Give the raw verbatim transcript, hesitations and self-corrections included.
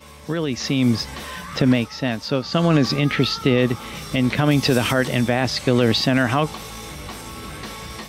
Really seems to make sense. So if someone is interested in coming to the Heart and Vascular Center, how